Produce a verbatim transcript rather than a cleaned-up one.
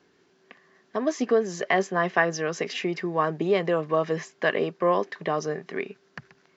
Number Sequence is S nine five zero six three two one B and date of birth is third April two thousand and three